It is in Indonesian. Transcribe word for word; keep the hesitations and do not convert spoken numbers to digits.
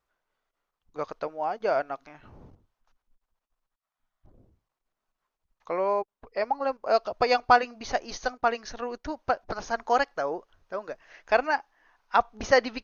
Gak ketemu aja anaknya. Kalau emang lem- eh, apa yang paling bisa iseng, paling seru itu pe- petasan korek tahu? Tahu nggak? Karena ap- bisa dibikin